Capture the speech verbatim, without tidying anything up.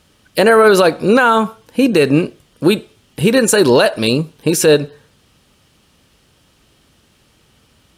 And everybody was like, no, he didn't. We, he didn't say, let me. He said,